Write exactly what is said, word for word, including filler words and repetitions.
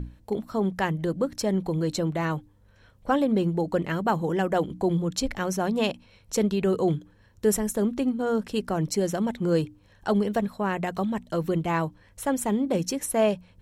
cũng không cản được bước chân của người trồng đào. Khoác lên mình bộ quần áo bảo hộ lao động cùng một chiếc áo gió nhẹ, chân đi đôi ủng. Từ sáng sớm tinh mơ khi còn chưa rõ mặt người, ông Nguyễn Văn Khoa đã có mặt ở vườn đào, săm sắn đẩy chiếc xe